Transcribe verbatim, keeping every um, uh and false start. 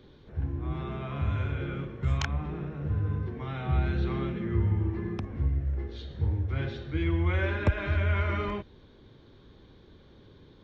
I've got my eyes on you, so best beware.